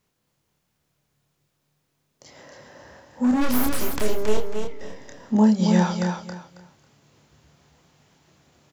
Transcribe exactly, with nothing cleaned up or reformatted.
маньяк